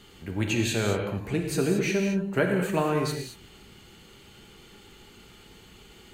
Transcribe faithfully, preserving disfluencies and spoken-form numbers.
which is a complete solution. Dragonflies